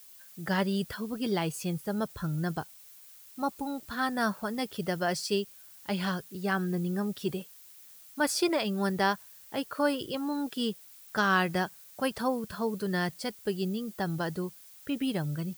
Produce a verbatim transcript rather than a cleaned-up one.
ꯒꯥꯔꯤ ꯊꯧꯕꯒꯤ ꯂꯥꯏꯁꯦꯟꯁ ꯑꯃ ꯐꯪꯅꯕ ꯃꯄꯨꯡ ꯐꯥꯅ ꯍꯣꯠꯅꯈꯤꯗꯕ ꯑꯁꯤ ꯑꯩꯍꯥꯛ ꯌꯥꯝꯅ ꯅꯤꯉꯝꯈꯤꯗꯦ ꯫ ꯃꯁꯤꯅ ꯑꯩꯉꯣꯟꯗ ꯑꯩꯈꯣꯏ ꯏꯃꯨꯡꯒꯤ ꯀꯥꯔꯗ ꯀꯣꯏꯊꯧ ꯊꯧꯗꯨꯅ ꯆꯠꯄꯒꯤ ꯅꯤꯡꯇꯝꯕ ꯑꯗꯨ ꯄꯤꯕꯤꯔꯝꯒꯅꯤ ꯫